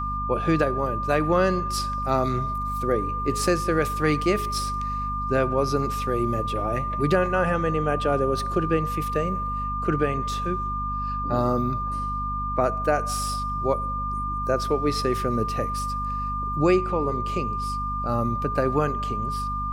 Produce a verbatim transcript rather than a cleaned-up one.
what who they weren't. They weren't um, three. It says there are three gifts. There wasn't three magi. We don't know how many magi there was. Could have been fifteen. Could have been two. Um, but that's what that's what we see from the text. We call them kings, um, but they weren't kings.